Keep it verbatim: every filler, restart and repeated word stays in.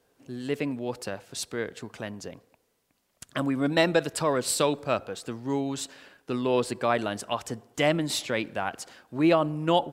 living water for spiritual cleansing. And we remember the Torah's sole purpose, the rules, the laws, the guidelines, are to demonstrate that we are not